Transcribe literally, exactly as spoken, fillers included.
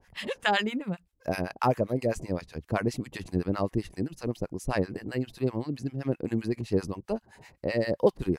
Terliğini mi? Eee, arkamdan gelsin yavaş yavaş. Kardeşim üç yaşındaydı, ben altı yaşındaydım. Sarımsaklı sahilde Naim Süleymanoğlu bizim hemen önümüzdeki şezlongda eee, oturuyor.